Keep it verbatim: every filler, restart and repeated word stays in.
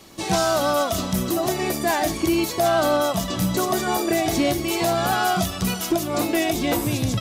¿Dónde está escrito tu nombre y el mío? Tu nombre y el mío.